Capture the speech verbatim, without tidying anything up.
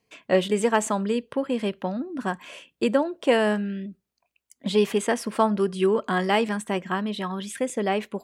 Euh, je les ai rassemblés pour y répondre. Et donc, euh, j'ai fait ça sous forme d'audio, un live Instagram, et j'ai enregistré ce live pour